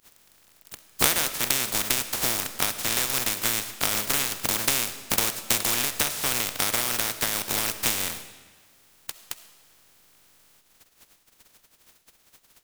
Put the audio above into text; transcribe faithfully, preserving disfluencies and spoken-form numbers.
Weather today go dey cool at eleven degrees and breeze go dey, but e go later sunny around that time one p m